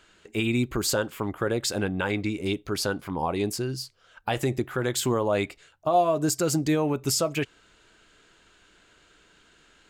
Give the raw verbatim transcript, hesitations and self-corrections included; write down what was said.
eighty percent from critics and a ninety-eight percent from audiences. I think the critics who are like, oh, this doesn't deal with the subject.